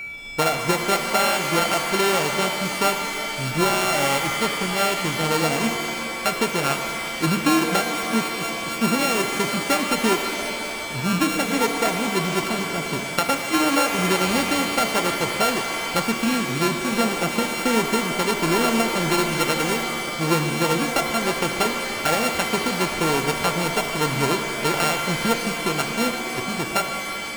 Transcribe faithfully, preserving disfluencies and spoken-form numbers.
Voilà, je dois faire ça, je dois appeler Jean Christophe, je dois euh, écrire ce mail, je dois envoyer un liste, et cetera. Et du coup, bah, ce que j'ai avec ce système, c'est que vous déchargez votre cerveau de vous descendre du pensée. À partir du moment où vous avez monté face à votre feuille, bah c'est fini, vous avez plus besoin de penser, c'est ok, vous savez que le lendemain, quand vous allez vous abandonner, vous aurez juste à prendre votre feuille, à la mettre à côté de votre, votre ordinateur sur votre bureau, et à conclure tout ce qui est marqué, et puis c'est ça.